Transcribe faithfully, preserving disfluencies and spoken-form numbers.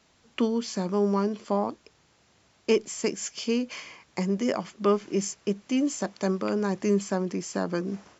two seven one four eight six K and date of birth is eighteen September nineteen seventy seven.